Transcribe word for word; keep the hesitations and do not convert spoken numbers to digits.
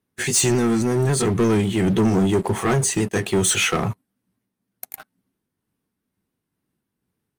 Офіційне визнання зробило її відомою як у Франції, так і у США.